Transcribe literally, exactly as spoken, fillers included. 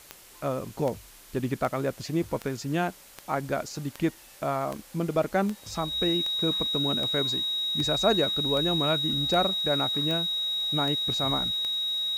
uh, gold. Jadi kita akan lihat di sini potensinya agak sedikit uh, mendebarkan sampai ke pertemuan F O M C. Bisa saja keduanya malah diincar dan akhirnya naik bersamaan.